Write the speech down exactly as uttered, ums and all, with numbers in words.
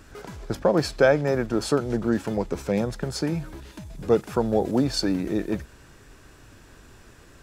has probably stagnated to a certain degree from what the fans can see, but from what we see, it, it